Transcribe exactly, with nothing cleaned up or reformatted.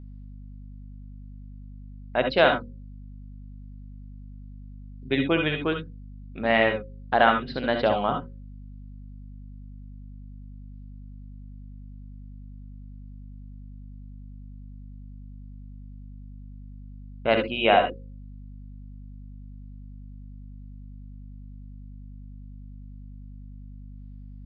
अच्छा, बिल्कुल बिल्कुल, मैं आराम से सुनना चाहूंगा। घर की याद।